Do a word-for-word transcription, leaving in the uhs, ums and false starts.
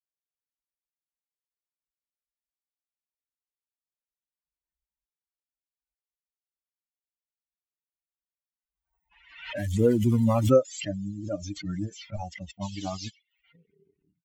Yani böyle durumlarda kendimi birazcık böyle rahatlatmam, birazcık